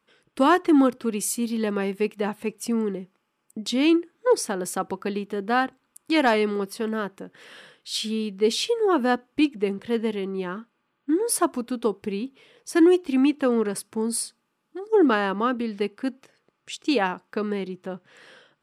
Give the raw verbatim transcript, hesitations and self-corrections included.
toate mărturisirile mai vechi de afecțiune. Jane nu s-a lăsat păcălită, dar era emoționată și, deși nu avea pic de încredere în ea, nu s-a putut opri să nu-i trimită un răspuns mult mai amabil decât știa că merită.